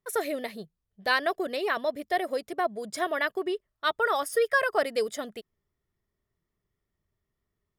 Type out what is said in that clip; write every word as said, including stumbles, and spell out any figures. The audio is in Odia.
ବିଶ୍ୱାସ ହେଉନାହିଁ, ଦାନକୁ ନେଇ ଆମ ଭିତରେ ହୋଇଥିବା ବୁଝାମଣାକୁ ବି ଆପଣ ଅସ୍ୱୀକାର କରିଦେଉଛନ୍ତି।